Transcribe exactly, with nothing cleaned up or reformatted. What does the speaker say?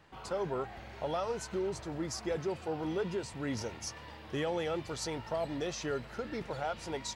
October, allowing schools to reschedule for religious reasons. The only unforeseen problem this year could be perhaps an